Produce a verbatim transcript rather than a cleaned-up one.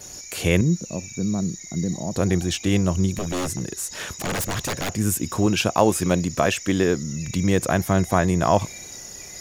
kennt, auch wenn man an dem Ort, an dem sie stehen, noch nie gewesen ist. Aber das macht ja gerade dieses Ikonische aus. Ich meine, die Beispiele, die mir jetzt einfallen, fallen Ihnen auch